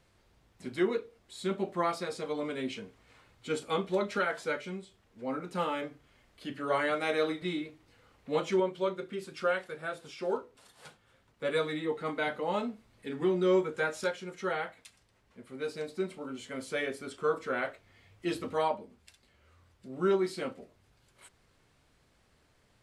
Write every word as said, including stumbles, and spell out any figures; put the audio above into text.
To do it, simple process of elimination. Just unplug track sections, one at a time. Keep your eye on that L E D. Once you unplug the piece of track that has the short, that L E D will come back on, and we'll know that that section of track, and for this instance, we're just going to say it's this curved track, is the problem. Really simple.